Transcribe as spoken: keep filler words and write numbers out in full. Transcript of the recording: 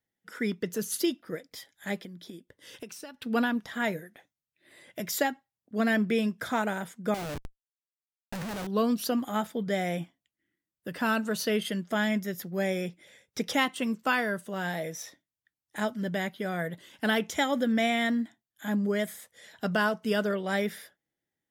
Creep, it's a secret I can keep, except when I'm tired, except when I'm being caught off guard. I had a lonesome, awful day. The conversation finds its way to catching fireflies out in the backyard, and I tell the man I'm with about the other life.